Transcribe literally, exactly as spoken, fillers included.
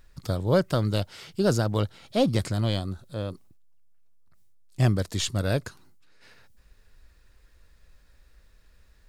voltam, de igazából egyetlen olyan ö, embert ismerek,